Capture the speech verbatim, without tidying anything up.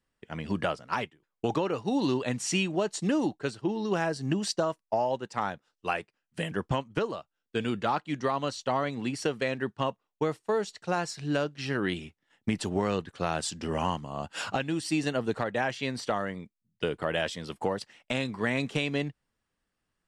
I mean, who doesn't? I do. Well, go to Hulu and see what's new, because Hulu has new stuff all the time, like Vanderpump Villa, the new docudrama starring Lisa Vanderpump, where first-class luxury meets world-class drama. A new season of The Kardashians starring the Kardashians, of course, and Grand Cayman.